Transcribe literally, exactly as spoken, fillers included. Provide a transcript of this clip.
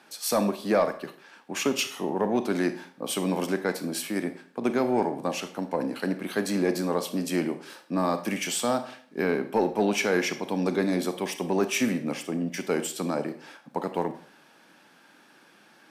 самых ярких, ушедших работали, особенно в развлекательной сфере, по договору в наших компаниях. Они приходили один раз в неделю на три часа, получая еще потом нагоняя за то, что было очевидно, что они не читают сценарий, по которым